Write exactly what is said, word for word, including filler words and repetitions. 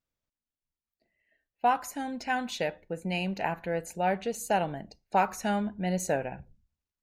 Foxhome Township was named after its largest settlement, Foxhome, Minnesota.